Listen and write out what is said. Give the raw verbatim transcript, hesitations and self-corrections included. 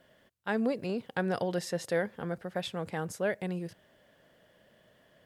I'm Whitney. I'm the oldest sister. I'm a professional counselor and a youth.